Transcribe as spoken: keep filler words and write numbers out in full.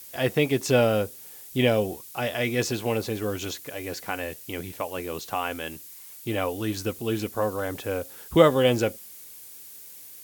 I think it's a, you know, I, I guess it's one of those things where it's just, I guess, kind of, you know, he felt like it was time and, you know, leaves the leaves the program to whoever it ends up